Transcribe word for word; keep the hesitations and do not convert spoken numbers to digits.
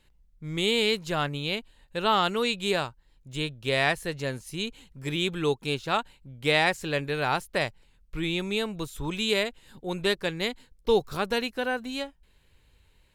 में एह् जानियै र्‌हान होई गेआ जे गैस अजैंसी गरीब लोकें शा गैस सलैंडरै आस्तै प्रीमियम बसूलियै उं'दे कन्नै धोखाधड़ी करा दी ऐ।